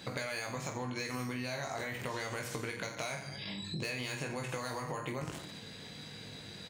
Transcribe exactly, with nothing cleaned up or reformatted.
तो पहला यहाँ पर सपोर्ट देखने को मिल जाएगा। अगर स्टॉक यहाँ पर इसको ब्रेक करता है देन यहाँ से वो स्टॉक यहाँ पर फोर्टी वन